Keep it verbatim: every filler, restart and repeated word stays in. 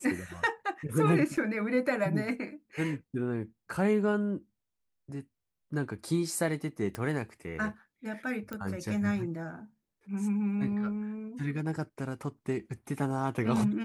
ですけど。そうですよね、売れたらね。なんだけどね、海岸でなんか禁止されてて取れなくて、あ、やっぱり取っちあ、ゃいけないじゃあ、んだ。うーなんか、ん。それがなかったら取って売ってたなーとか思っうんう